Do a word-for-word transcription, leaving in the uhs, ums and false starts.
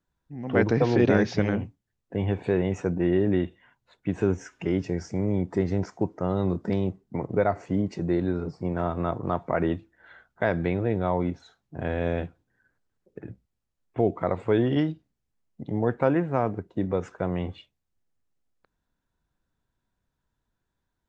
Uma Todo baita que é lugar referência, né? tem, tem referência dele, as pistas de skate, assim, tem gente escutando, tem grafite deles, assim, na, na, na parede. Cara, é bem legal isso. É, pô, o cara foi imortalizado aqui, basicamente.